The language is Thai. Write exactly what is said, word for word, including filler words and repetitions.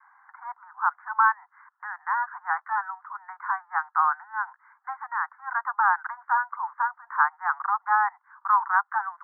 ประเทศมีความเชื่อมั่นเดินหน้าขยายการลงทุนในไทยอย่างต่อเนื่องในขณะที่รัฐบาลเร่งสร้างโครงสร้างพื้นฐานอย่างรอบด้านรองรับการลงทุน